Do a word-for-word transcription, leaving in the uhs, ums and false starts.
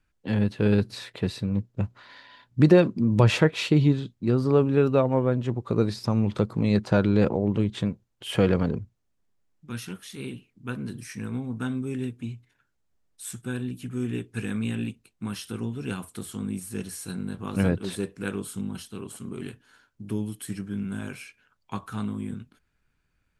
Evet, evet, kesinlikle. Bir de Başakşehir yazılabilirdi ama bence bu kadar İstanbul takımı yeterli olduğu için söylemedim. Başakşehir ben de düşünüyorum ama ben böyle bir Süper Lig'i böyle Premier Lig maçları olur ya hafta sonu izleriz seninle bazen Evet. özetler olsun maçlar olsun böyle dolu tribünler, akan oyun.